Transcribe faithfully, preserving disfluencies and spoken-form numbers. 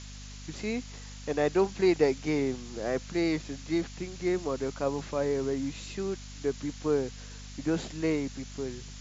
You see, and I don't play that game. I play the drifting game or the cover fire where you shoot the people, you don't slay people.